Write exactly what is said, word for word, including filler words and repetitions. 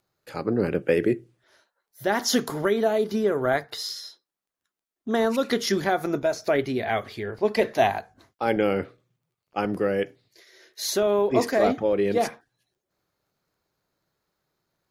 Kamen Rider, baby. That's a great idea, Rex. Man, look at you having the best idea out here. Look at that. I know. I'm great. So, Please okay. Clap, audience. Yeah.